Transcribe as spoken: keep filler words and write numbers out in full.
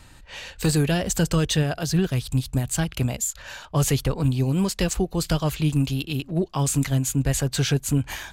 Für Söder ist das deutsche Asylrecht nicht mehr zeitgemäß. Aus Sicht der Union muss der Fokus darauf liegen, die E U-Außengrenzen besser zu schützen.